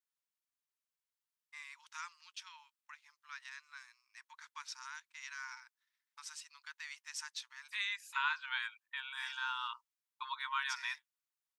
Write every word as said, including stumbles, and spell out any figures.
Me gustaba mucho, por ejemplo, allá en, la- en épocas pasadas, que era, no sé si nunca te viste Satch Bell, Sí, Sashvel, el de el, la... como que sí, marioneta.